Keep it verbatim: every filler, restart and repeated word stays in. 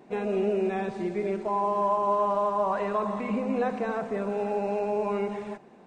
الناس بلقاء ربهم لكافرون